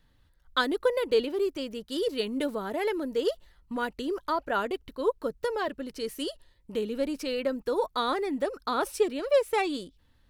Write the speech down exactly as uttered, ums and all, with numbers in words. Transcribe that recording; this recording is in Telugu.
అనుకున్న డెలివరీ తేదీకి రెండు వారాల ముందే మా టీం ఆ ప్రాడక్టుకు కొత్త మార్పులు చేసి, డెలివరీ చేయడంతో ఆనందం, ఆశ్చర్యం వేశాయి.